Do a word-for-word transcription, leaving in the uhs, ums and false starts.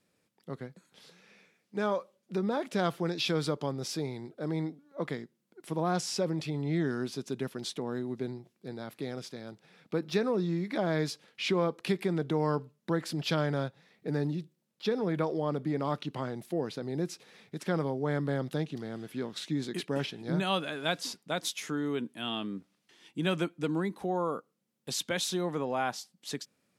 Okay. Now, the MAGTF, when it shows up on the scene, I mean, okay, for the last seventeen years, it's a different story. We've been in Afghanistan. But generally, you guys show up, kick in the door, break some china, and then you generally don't want to be an occupying force. I mean, it's it's kind of a wham, bam, thank you, ma'am, if you'll excuse the expression, yeah? No, that's that's true. And, um, you know, the, the Marine Corps, especially over the last six